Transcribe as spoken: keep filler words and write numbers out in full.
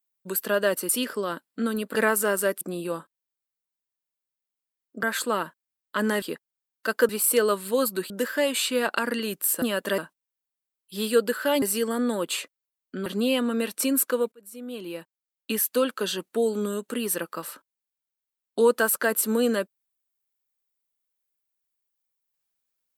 Быстрота стихла, но не гроза за нее. Прошла. Она, как обвисела в воздухе, дыхающая орлица, не отра. Ее дыхание зила ночь, но вернее мамертинского подземелья, и столько же полную призраков. О, тоска тьмы на